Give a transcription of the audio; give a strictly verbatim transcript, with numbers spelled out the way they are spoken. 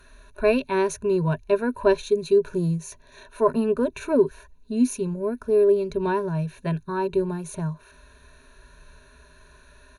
Pray ask me whatever questions you please, for in good truth you see more clearly into my life than I do myself.